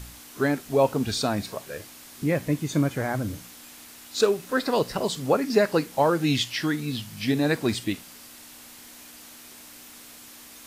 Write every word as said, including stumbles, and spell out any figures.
Grant, welcome to Science Friday. Yeah, thank you so much for having me. So, first of all, tell us, what exactly are these trees, genetically speaking?